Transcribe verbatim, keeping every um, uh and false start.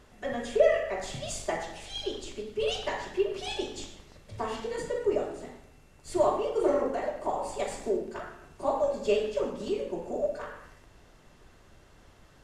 Będą ćwierkać, świstać, kwilić, pitpilitać i pimpilić. Ptaszki następujące. Słowik, wróbel, kos, jaskółka, kogut, dzięcioł, gil, kukułka.